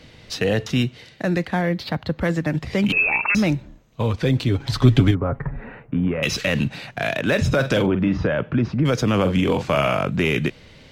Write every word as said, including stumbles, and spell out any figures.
And the Courage Chapter President. Thank you for coming. Oh, thank you. It's good to be back. Yes, and uh, let's start uh, with this. Uh, please give us an overview of uh, the, the